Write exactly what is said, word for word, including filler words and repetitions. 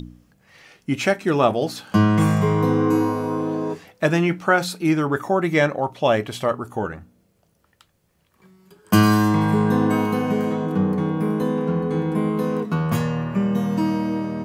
You check your levels, and then you press either record again or play to start recording.